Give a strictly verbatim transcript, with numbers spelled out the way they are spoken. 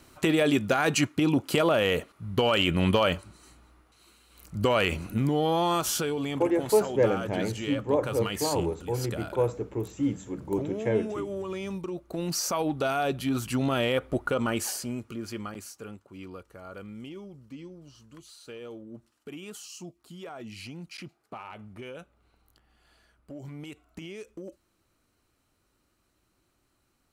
materialidade pelo que ela é. Dói, não dói? Dói. Nossa, eu lembro com saudades de épocas mais simples, cara. Como eu lembro com saudades de uma época mais simples e mais tranquila, cara. Meu Deus do céu, o preço que a gente paga por meter o